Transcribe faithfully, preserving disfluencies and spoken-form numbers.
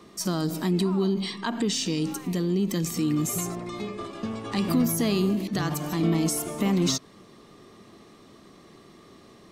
yourself and you will appreciate the little things. I could say that I'm a Spanish